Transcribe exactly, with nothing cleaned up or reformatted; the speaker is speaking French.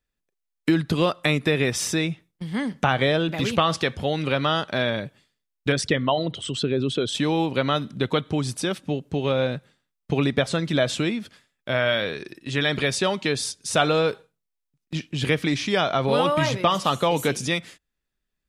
ultra intéressé mm-hmm. par elle. Ben puis oui. je pense qu'elle prône vraiment euh, de ce qu'elle montre sur ses réseaux sociaux, vraiment de quoi de positif pour, pour, euh, pour les personnes qui la suivent. Euh, j'ai l'impression que ça l'a... Je réfléchis à, à voix haute, ouais, puis j'y pense encore au c'est... quotidien.